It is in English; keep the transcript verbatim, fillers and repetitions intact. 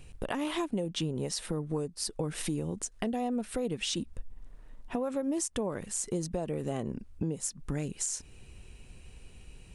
But I have no genius for woods or fields, and I am afraid of sheep. However, Miss Doris is better than Miss Brace.